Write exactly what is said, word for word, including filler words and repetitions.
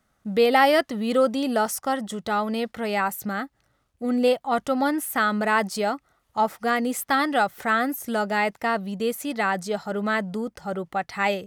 बेलायतविरोधी लस्कर जुटाउने प्रयासमा, उनले अटोमन साम्राज्य, अफगानिस्तान र फ्रान्स लगायतका विदेशी राज्यहरूमा दूतहरू पठाए।